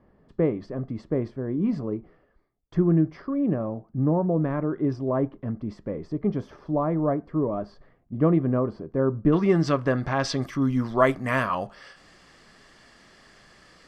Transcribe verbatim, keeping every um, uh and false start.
space, empty space, very easily. To a neutrino, normal matter is like empty space. It can just fly right through us. You don't even notice it. There are billions of them passing through you right now.